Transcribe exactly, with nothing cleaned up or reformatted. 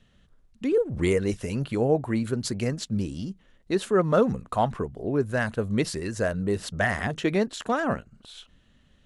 Do you really think your grievance against me is for a moment comparable with that of Missus and Miss Batch against Clarence?"